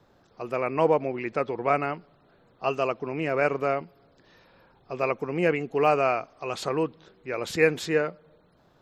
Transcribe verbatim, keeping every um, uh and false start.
el de la nova mobilitat urbana, el de l'economia verda, el de l'economia vinculada a la salut i a la ciència,